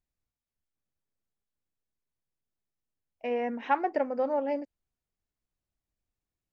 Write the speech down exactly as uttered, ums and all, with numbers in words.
آه، محمد رمضان والله.